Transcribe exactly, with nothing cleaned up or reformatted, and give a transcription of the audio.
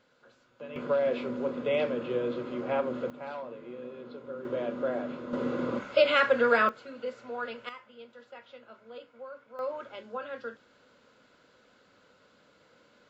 Any crash of what the damage is, if you have a fatality, it's a very bad crash. It happened around two this morning at the intersection of Lake Worth Road and one hundred